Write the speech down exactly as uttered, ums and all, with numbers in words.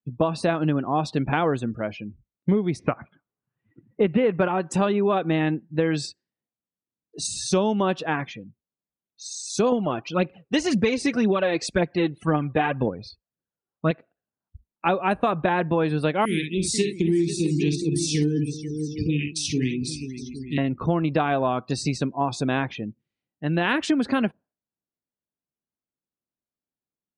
bust out into an Austin Powers impression. Movie sucked. It did, but I'll tell you what, man, there's so much action. So much. Like, this is basically what I expected from Bad Boys. Like, I, I thought Bad Boys was like, all right, just sit through some just absurd plant strings and corny dialogue to see some awesome action. And the action was kind of